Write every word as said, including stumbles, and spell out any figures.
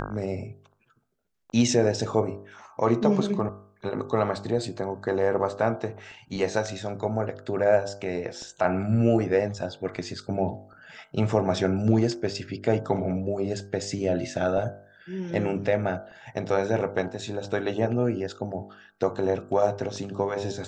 me hice de ese hobby. Ahorita pues Ujú. con, con la maestría sí tengo que leer bastante y esas sí son como lecturas que están muy densas porque sí es como información muy específica y como muy especializada en un Mm. tema. Entonces de repente sí la estoy leyendo y es como tengo que leer cuatro o cinco veces